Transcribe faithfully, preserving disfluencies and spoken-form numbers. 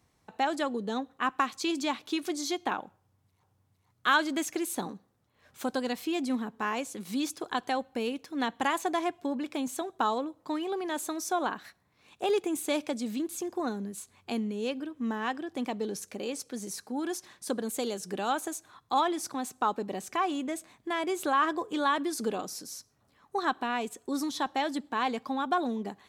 papel de algodão a partir de arquivo digital. Audiodescrição. Fotografia de um rapaz visto até o peito na Praça da República, em São Paulo, com iluminação solar. Ele tem cerca de vinte e cinco anos. É negro, magro, tem cabelos crespos, escuros, sobrancelhas grossas, olhos com as pálpebras caídas, nariz largo e lábios grossos. O rapaz usa um chapéu de palha com aba longa,